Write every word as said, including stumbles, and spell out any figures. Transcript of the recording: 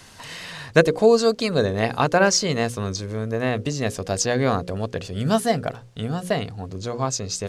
だって工場勤務でね、新しいねその自分でねビジネスを立ち上げようなんて思ってる人いませんから、いませんよ。ほんと情報発信して